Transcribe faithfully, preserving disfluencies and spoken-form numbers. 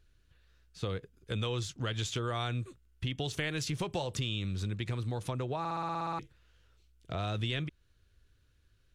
So, and those register on people's fantasy football teams, and it becomes more fun to watch. Uh, the N B A